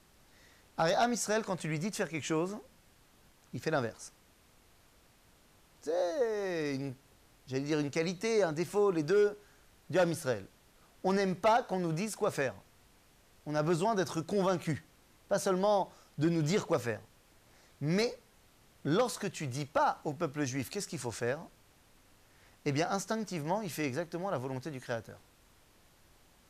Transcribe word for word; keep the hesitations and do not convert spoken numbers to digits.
Am Israël, quand tu lui dis de faire quelque chose, il fait l'inverse. C'est, j'allais dire, une qualité, un défaut, les deux, du Am Israël. On n'aime pas qu'on nous dise quoi faire. On a besoin d'être convaincu, pas seulement de nous dire quoi faire. Mais, lorsque tu ne dis pas au peuple juif qu'est-ce qu'il faut faire, eh bien, instinctivement, il fait exactement la volonté du Créateur.